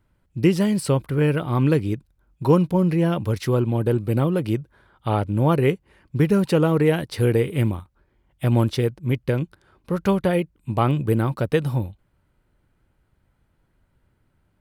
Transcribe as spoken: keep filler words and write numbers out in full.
Design software ᱟᱢ ᱞᱟᱹᱜᱤᱫ ᱜᱚᱱᱯᱚᱱ ᱨᱮᱭᱟᱜ ᱵᱷᱟᱨᱪᱩᱭᱟᱞ ᱢᱚᱰᱮᱞ ᱵᱮᱱᱟᱣ ᱞᱟᱹᱜᱤᱫ ᱟᱨ ᱱᱚᱣᱟᱨᱮ ᱵᱤᱰᱟᱹᱣ ᱪᱟᱞᱟᱣ ᱨᱮᱭᱟᱜ ᱪᱷᱟᱹᱲ ᱮ ᱮᱢᱟ, ᱮᱢᱚᱱᱪᱮᱫ ᱢᱤᱫᱴᱟᱝ ᱯᱨᱳᱴᱳᱴᱟᱭᱤᱯ ᱵᱟᱝ ᱵᱮᱱᱟᱣ ᱠᱟᱛᱮᱫ ᱦᱚᱸ ᱾